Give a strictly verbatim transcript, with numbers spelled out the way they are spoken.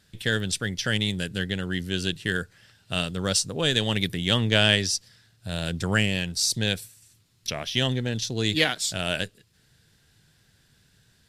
care of in spring training that they're going to revisit here uh, the rest of the way. They want to get the young guys, uh, Duran, Smith, Josh Young eventually. Yes. Uh,